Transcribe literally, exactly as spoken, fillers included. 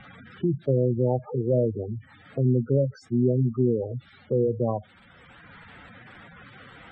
He falls off the wagon and neglects the young girl they adopt.